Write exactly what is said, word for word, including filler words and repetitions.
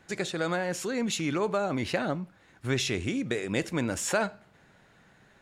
המוזיקה של המאה ה-עשרים שהיא לא באה משם, ושהיא באמת מנסה